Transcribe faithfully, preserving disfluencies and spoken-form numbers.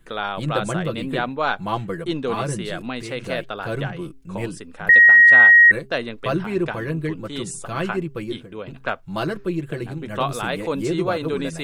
กล่าวปราศัยเน้นย้ำว่าอินโดนีเซียไม่ใช่แค่ตลาดใหญ่ของสินค้าจากต่างชาติแต่ยังเป็นฐานการลงทุนที่สำคัญอีกด้วยนะครับวิเคราะห์หลายคนชี้ว่าอินโดนีเซีย